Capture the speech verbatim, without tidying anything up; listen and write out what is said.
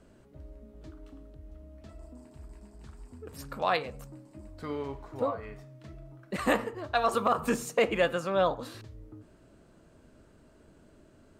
It's quiet. Too quiet. I was about to say that as well.